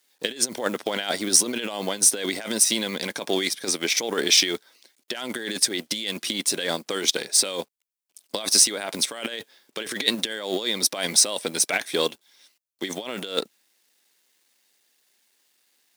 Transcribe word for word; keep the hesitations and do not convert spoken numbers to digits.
It is important to point out he was limited on Wednesday. We haven't seen him in a couple of weeks because of his shoulder issue. Downgraded to a D N P today on Thursday. So we'll have to see what happens Friday. But if you're getting Darrell Williams by himself in this backfield, we've wanted to